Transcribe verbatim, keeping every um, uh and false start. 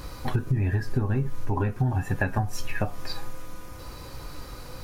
Entretenu et restauré pour répondre à cette attente si forte.